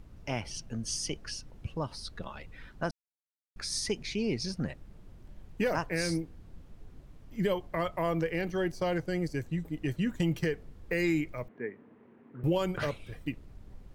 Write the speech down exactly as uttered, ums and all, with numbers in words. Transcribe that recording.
S and six Plus guy. That's six years, isn't it? Yeah, That's... and you know, on, on the Android side of things, if you can, if you can get a update, one update,